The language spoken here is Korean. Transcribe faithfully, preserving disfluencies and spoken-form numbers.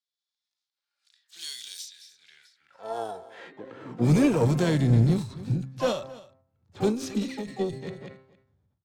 오늘 러브 다이어리는요 진짜 전 세계